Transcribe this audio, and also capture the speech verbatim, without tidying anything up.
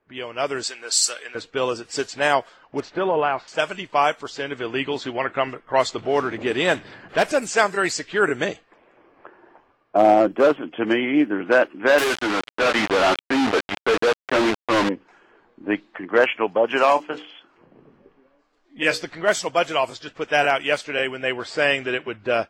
you know, and others in this uh, in this bill as it sits now, would still allow seventy-five percent of illegals who want to come across the border to get in. That doesn't sound very secure to me. Uh, doesn't to me either. That that isn't a study that I've seen, but you say that's coming from the Congressional Budget Office? Yes, the Congressional Budget Office just put that out yesterday when they were saying that it would uh,